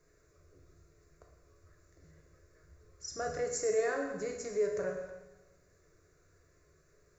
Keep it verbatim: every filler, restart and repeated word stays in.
смотреть сериал дети ветра